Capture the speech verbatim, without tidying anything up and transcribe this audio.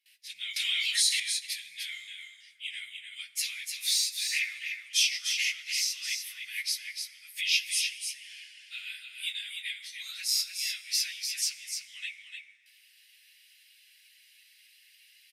to know my excuse, to know, you know, you know, what type of, how, how to structure the site for maximum efficiency. Uh, you know, you know, plus, you know, say you get someone wanting, wanting